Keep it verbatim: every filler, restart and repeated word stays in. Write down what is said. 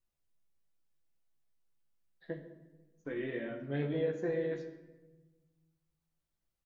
सही है यार, मैं भी ऐसे